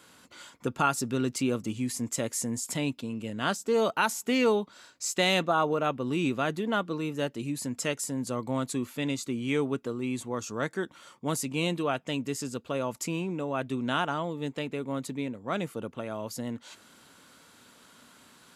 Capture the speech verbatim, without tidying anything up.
the possibility of the Houston Texans tanking. And I still, I still stand by what I believe. I do not believe that the Houston Texans are going to finish the year with the league's worst record. Once again, do I think this is a playoff team? No, I do not. I don't even think they're going to be in the running for the playoffs. And